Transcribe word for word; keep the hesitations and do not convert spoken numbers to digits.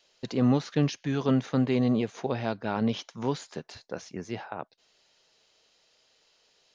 Werdet ihr Muskeln spüren, von denen ihr vorher gar nicht wusstet, dass ihr sie habt.